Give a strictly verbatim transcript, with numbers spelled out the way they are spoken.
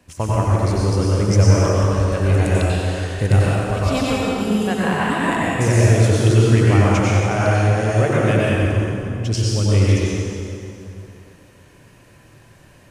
Fun part because it was like things that were that we had. It, uh, I can't believe that that happened. Yeah, it was, it was a pretty violent trip. I recommend it just one day.